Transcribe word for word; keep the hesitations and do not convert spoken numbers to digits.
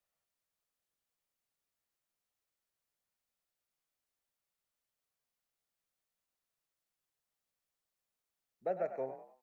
Bah d'accord.